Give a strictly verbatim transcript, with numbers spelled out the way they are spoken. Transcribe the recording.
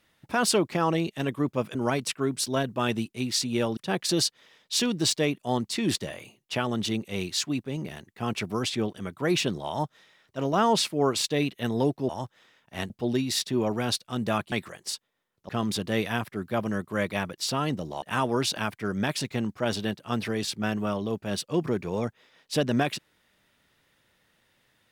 Paso County and a group of rights groups led by the A C L Texas sued the state on Tuesday, challenging a sweeping and controversial immigration law that allows for state and local law and police to arrest undocumented migrants. It comes a day after Governor Greg Abbott signed the law, hours after Mexican President Andrés Manuel López Obrador said the Mexican